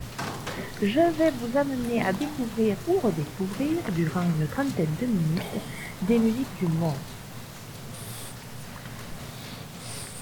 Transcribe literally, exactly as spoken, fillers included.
Je vais vous amener à découvrir ou redécouvrir, durant une trentaine de minutes, des musiques du monde.